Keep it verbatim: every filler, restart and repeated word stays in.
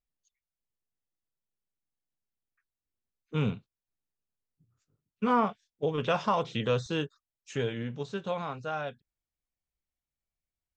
嗯，那我比较好奇的是，鳕鱼不是通常在